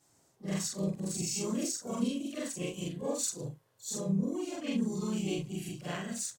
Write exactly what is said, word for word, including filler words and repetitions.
Las composiciones oníricas de El Bosco son muy a menudo identificadas